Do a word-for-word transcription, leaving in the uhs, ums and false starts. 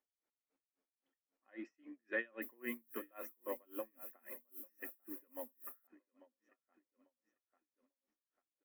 I think they are going to last for a long time, he said to the monk.